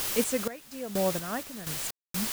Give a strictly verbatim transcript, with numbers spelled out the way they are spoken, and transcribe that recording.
It's a great deal more than I can understand.